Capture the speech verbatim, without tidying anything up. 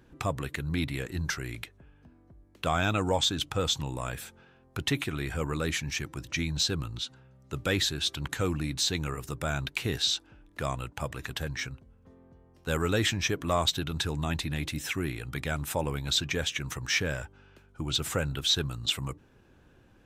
public and media intrigue. Diana Ross's personal life, particularly her relationship with Gene Simmons, the bassist and co-lead singer of the band Kiss, garnered public attention. Their relationship lasted until nineteen eighty-three and began following a suggestion from Cher, who was a friend of Simmons from a